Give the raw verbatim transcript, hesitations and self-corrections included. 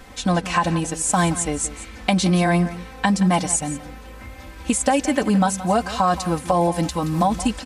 national academies of sciences, engineering, and medicine. He stated that we must work hard to evolve into a multi